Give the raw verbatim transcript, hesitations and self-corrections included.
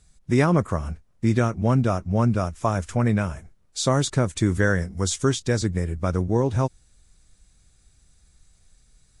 The Omicron, B one point one point five twenty-nine, SARS-C o V two variant was first designated by the World Health